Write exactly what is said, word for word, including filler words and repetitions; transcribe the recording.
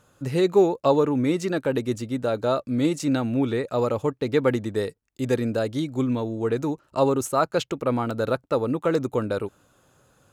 ಧೇಗೋ ಅವರು ಮೇಜಿನ ಕಡೆಗೆ ಜಿಗಿದಾಗ, ಮೇಜಿನ ಮೂಲೆ ಅವರ ಹೊಟ್ಟೆಗೆ ಬಡಿದಿದೆ, ಇದರಿಂದಾಗಿ ಗುಲ್ಮವು ಒಡೆದು ಅವರು ಸಾಕಷ್ಟು ಪ್ರಮಾಣದ ರಕ್ತವನ್ನು ಕಳೆದುಕೊಂಡರು.